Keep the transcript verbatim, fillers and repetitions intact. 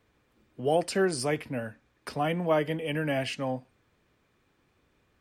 Walter Zeichner, Kleinwagen International.